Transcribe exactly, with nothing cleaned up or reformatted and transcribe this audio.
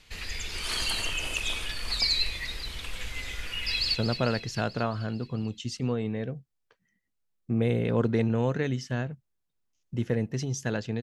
persona para la que estaba trabajando con muchísimo dinero me ordenó realizar diferentes instalaciones